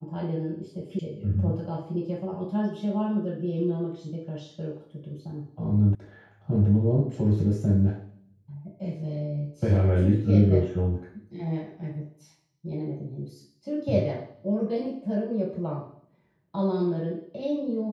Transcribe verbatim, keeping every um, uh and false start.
Antalya'nın işte Hı hı. portakal, finike falan o tarz bir şey var mıdır diye emin olmak için tekrar şıkları okuturdum sana. Anladım. Tamam, bunu zaman soru sırası sende. Evet. Beraberlik böyle bir Türkiye'de alışkanlık. e, evet yenemedim henüz. Hı. Türkiye'de organik tarım yapılan alanların en